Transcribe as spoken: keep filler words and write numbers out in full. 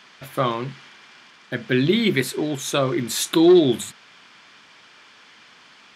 phone. I believe it's also installed